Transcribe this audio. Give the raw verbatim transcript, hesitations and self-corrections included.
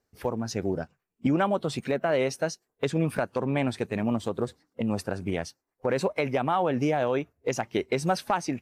forma segura. Y una motocicleta de estas es un infractor menos que tenemos nosotros en nuestras vías. Por eso el llamado el día de hoy es a que es más fácil